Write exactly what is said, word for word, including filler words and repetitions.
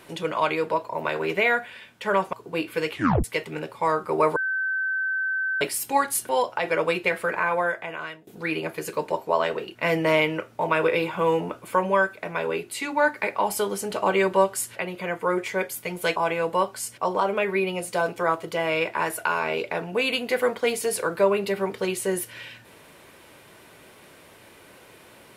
into an audiobook on my way there, turn off, wait for the kids, get them in the car, go over like sports. Well, I've got to wait there for an hour and I'm reading a physical book while I wait. And then on my way home from work and my way to work, I also listen to audiobooks, any kind of road trips, things like audiobooks. A lot of my reading is done throughout the day as I am waiting different places or going different places.